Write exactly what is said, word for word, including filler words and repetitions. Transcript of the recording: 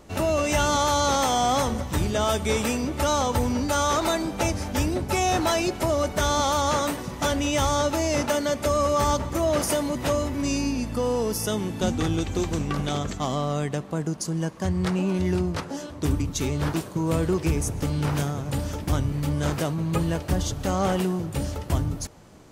ఇలాగే ఇంకా ఉన్నామంటే ఇంకేమైపోతాం అని ఆవేదనతో ఆక్రోశముతో మీకోసం కదులుతూ ఉన్న ఆడపడుచుల కన్నీళ్ళు తుడిచేందుకు అడుగేస్తున్నా అన్నదమ్ముల కష్టాలు